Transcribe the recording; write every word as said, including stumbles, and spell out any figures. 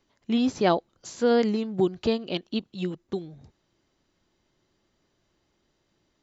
Lee Seow Ser Lim Boon Keng and Ip Yiu Tung